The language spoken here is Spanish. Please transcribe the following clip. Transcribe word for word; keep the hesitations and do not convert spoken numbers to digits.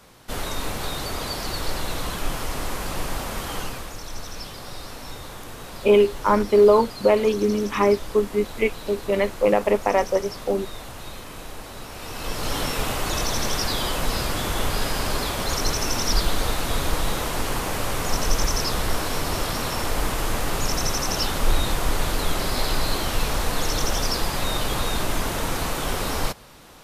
El Antelope Valley Union High School District gestiona escuelas preparatorias públicas.